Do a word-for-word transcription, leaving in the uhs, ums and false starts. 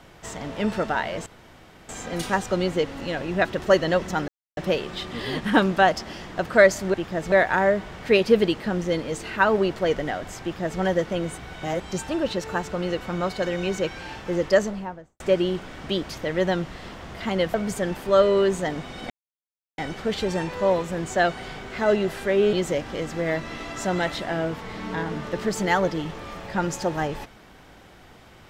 and improvise. In classical music, you know, you have to play the notes on the page. Mm-hmm. um, but of course, because where our creativity comes in is how we play the notes, because one of the things that distinguishes classical music from most other music is it doesn't have a steady beat. The rhythm kind of ebbs and flows and and pushes and pulls, and so how you phrase music is where so much of um, the personality comes to life.